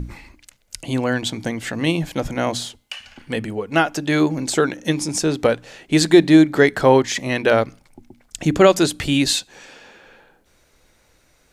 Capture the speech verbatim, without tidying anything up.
he learned some things from me, if nothing else, maybe what not to do in certain instances. But he's a good dude, great coach, and uh, he put out this piece